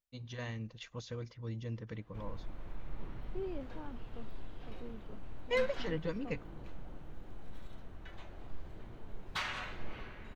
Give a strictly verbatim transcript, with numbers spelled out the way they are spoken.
di gente, ci fosse quel tipo di gente pericolosa. Sì, esatto, capito. E invece le tue amiche